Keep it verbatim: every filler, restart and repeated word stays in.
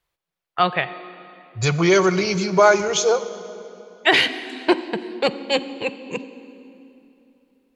Okay. Did we ever leave you by yourself?